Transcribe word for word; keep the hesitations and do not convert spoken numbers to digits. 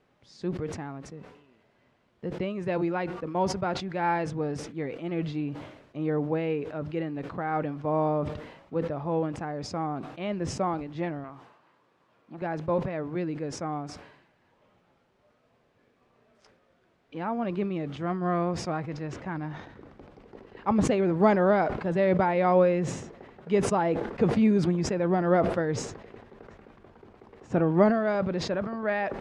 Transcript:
super talented. The things that we liked the most about you guys was your energy and your way of getting the crowd involved with the whole entire song and the song in general. You guys both had really good songs. Y'all want to give me a drum roll so I could just kind of, I'm going to say the runner-up because everybody always gets like confused when you say the runner-up first. So the runner-up of the Shut Up and Rap